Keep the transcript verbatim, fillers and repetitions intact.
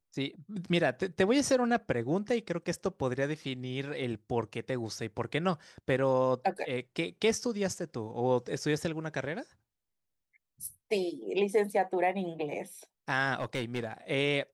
Sí, mira, te, te voy a hacer una pregunta y creo que esto podría definir el por qué te gusta y por qué no. Pero, Ok. eh, ¿qué, qué estudiaste tú? ¿O estudiaste alguna carrera? Sí, licenciatura en inglés. Ah, ok, mira, eh,